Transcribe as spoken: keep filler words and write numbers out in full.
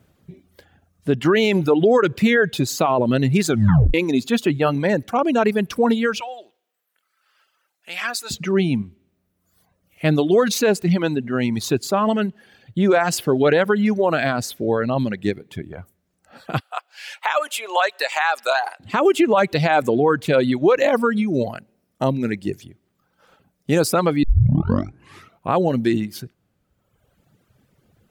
the dream, the Lord appeared to Solomon, and he's a king, and he's just a young man, probably not even twenty years old. He has this dream. And the Lord says to him in the dream, he said, Solomon, you ask for whatever you want to ask for, and I'm going to give it to you. How would you like to have that? How would you like to have the Lord tell you, whatever you want, I'm going to give you? You know, some of you, I want to be,